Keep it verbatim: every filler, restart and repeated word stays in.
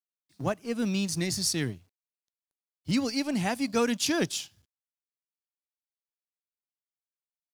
whatever means necessary. He will even have you go to church.